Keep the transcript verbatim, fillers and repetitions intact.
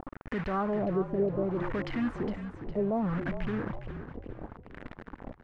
The daughter of the celebrated Hortensius alone appeared.